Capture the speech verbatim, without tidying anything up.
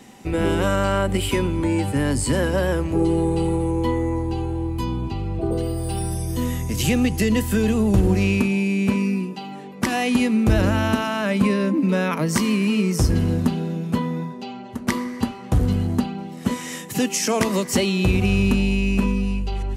ما ذي كمي ذا زامو ذي يمدن فروري يما يما عزيزة ثد شرض تيري